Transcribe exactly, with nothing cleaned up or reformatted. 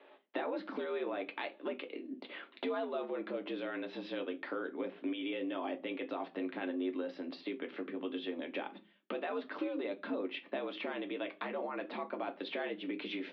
that was clearly like, I like, do I love when coaches aren't necessarily curt with media? No, I think it's often kind of needless and stupid for people just doing their jobs. But that was clearly a coach that was trying to be like, I don't want to talk about the strategy because you